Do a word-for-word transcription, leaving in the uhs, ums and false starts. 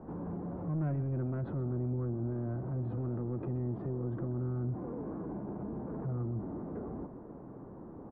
I'm not even going to mess with them any more than that. I just wanted to look in here and see what was going on. Um,